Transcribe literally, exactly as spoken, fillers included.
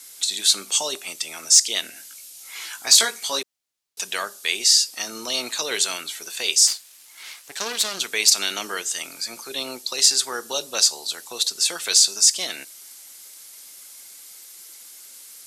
to do some poly painting on the skin. I start poly with a dark base and lay in color zones for the face. The color zones are based on a number of things, including places where blood vessels are close to the surface of the skin.